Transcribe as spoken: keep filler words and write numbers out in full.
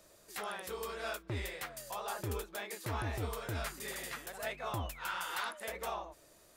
Swing, do it up then. All I do is bang and swing. Do it up then. Now take off, uh, take off.